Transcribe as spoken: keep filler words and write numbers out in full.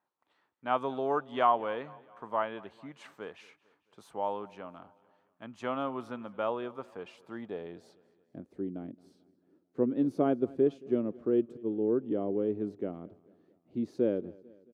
Now the Lord Yahweh provided a huge fish to swallow Jonah, and Jonah was in the belly of the fish three days and three nights. From inside the fish, Jonah prayed to the Lord Yahweh his God. He said,